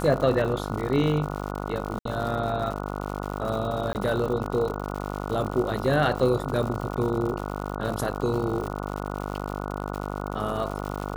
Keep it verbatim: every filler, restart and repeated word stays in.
atau jalur sendiri, dia punya uh, jalur untuk lampu aja atau gabung satu dalam satu uh,